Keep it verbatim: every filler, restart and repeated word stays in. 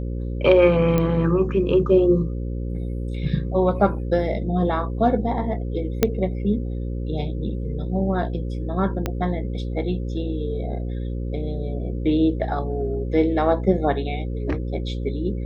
آه ممكن ايه تاني؟ هو طب ما هو العقار بقى الفكرة فيه، يعني ان هو انت النهارده مثلا اشتريتي آه، بيت او فيلا وات ايفر يعني اللي انت هتشتريه،